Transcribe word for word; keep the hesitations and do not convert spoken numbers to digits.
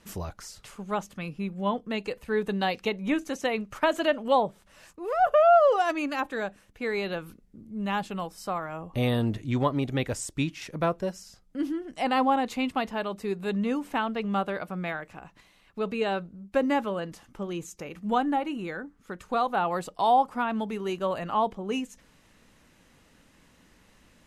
Flux. Trust me, he won't make it through the night. Get used to saying President Wolf. Woohoo! I mean, after a period of national sorrow. And you want me to make a speech about this? Mm-hmm. And I want to change my title to The New Founding Mother of America. We'll be a benevolent police state. One night a year, for twelve hours, all crime will be legal, and all police